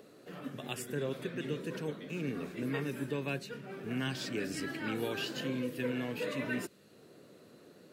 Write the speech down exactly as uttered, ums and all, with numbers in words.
A stereotypy dotyczą innych. My mamy budować nasz język miłości, intymności, bliskości.